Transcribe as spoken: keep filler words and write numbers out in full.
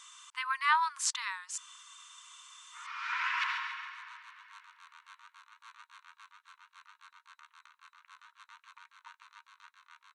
They were now on the stairs.